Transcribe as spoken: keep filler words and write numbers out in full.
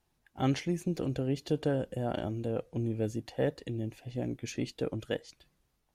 Anschließend unterrichtete er an der Universität in den Fächern Geschichte und Recht.